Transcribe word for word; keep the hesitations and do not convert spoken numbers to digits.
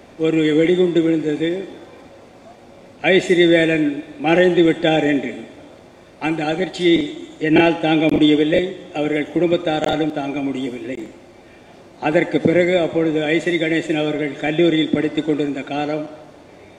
ஒரு வெடிகுண்டு விழுந்தது, ஐஸ்ரீவேலன் மறைந்து விட்டார் என்று. அந்த அதிர்ச்சியை என்னால் தாங்க முடியவில்லை, அவர்கள் குடும்பத்தாராலும் தாங்க முடியவில்லை. அதற்கு பிறகு அப்பொழுது ஐஸ்ரீ கணேசன் அவர்கள் கல்லூரியில் படித்து கொண்டிருந்த காலம்,